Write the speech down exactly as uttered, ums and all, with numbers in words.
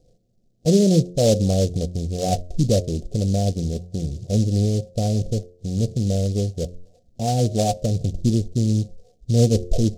Anyone who's followed Mars missions in the last two decades can imagine this scene. Engineers, scientists, and mission managers with eyes locked on computer screens, nervous pacing